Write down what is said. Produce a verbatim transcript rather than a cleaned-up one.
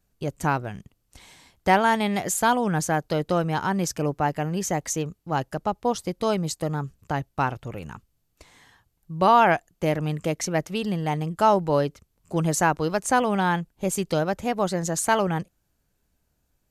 ja tavern. Tällainen saluna saattoi toimia anniskelupaikan lisäksi vaikkapa postitoimistona tai parturina. Bar-termin keksivät villinlännen cowboyt. Kun he saapuivat salunaan, he sitoivat hevosensa salunan